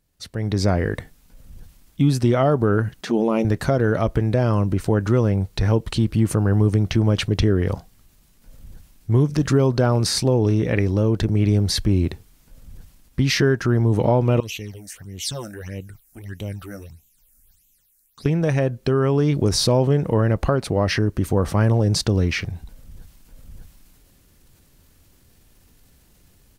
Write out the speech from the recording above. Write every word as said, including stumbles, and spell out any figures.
spring desired. Use the arbor to align the cutter up and down before drilling to help keep you from removing too much material. Move the drill down slowly at a low to medium speed. Be sure to remove all metal shavings from your cylinder head when you're done drilling. Clean the head thoroughly with solvent or in a parts washer before final installation.